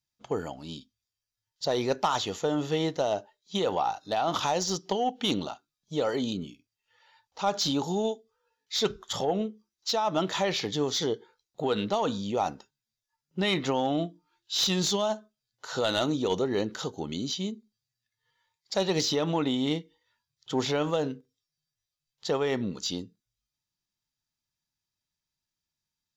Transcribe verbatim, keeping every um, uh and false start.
不容易。在一个大雪纷飞的夜晚，两个孩子都病了，一儿一女。他几乎是从家门开始就是滚到医院的，那种心酸可能有的人刻骨铭心。在这个节目里，主持人问这位母亲，